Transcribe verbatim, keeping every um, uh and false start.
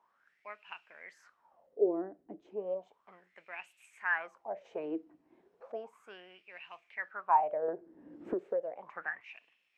or puckers, or a change in the breast size or shape, please see your healthcare provider for further intervention.